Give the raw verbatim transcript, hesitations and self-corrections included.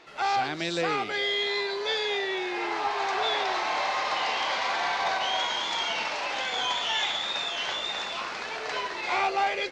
Sammy Lee. Sammy Lee. Our lady